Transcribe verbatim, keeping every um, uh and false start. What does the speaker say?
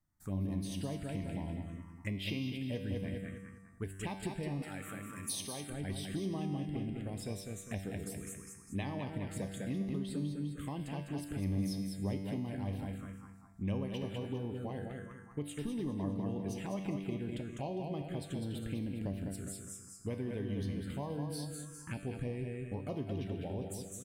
Phone and Stripe came along and changed everything. With Tap to Pay on iPhone and Stripe, I streamline my payment process effortlessly. Now I can accept in-person, contactless payments right from my iPhone. No extra hardware required. What's truly remarkable is how I can cater to all of my customers' payment preferences, whether they're using cards, Apple Pay, or other digital wallets.